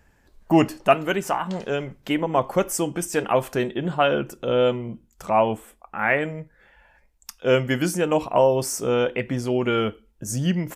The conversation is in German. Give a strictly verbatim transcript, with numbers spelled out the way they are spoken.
Gut, dann würde ich sagen, ähm, gehen wir mal kurz so ein bisschen auf den Inhalt ähm, drauf ein. Ähm, wir wissen ja noch aus äh, Episode sieben